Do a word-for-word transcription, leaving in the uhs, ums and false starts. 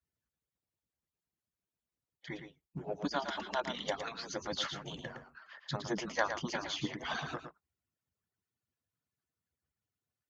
对，我不知道他们那边羊肉是怎么处理的，总之挺想挺想学的。